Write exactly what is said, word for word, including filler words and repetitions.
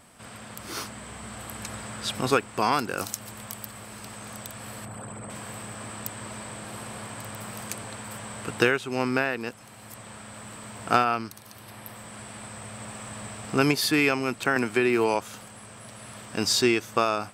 Smells like Bondo. But there's the one magnet. Um, let me see, I'm going to turn the video off and see if uh,